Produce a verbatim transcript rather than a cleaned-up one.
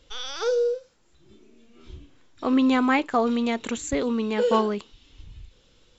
у меня майка у меня трусы у меня голый